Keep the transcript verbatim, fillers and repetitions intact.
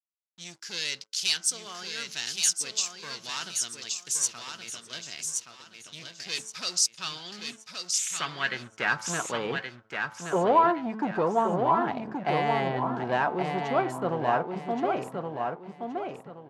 You could cancel you all could your events, which for a lot of them, like this is how they made a living. You could postpone, you could postpone somewhat indefinitely, somewhat indefinitely, or you could go online, you could go and online. that was and the choice that a lot of people made. That a lot of people made.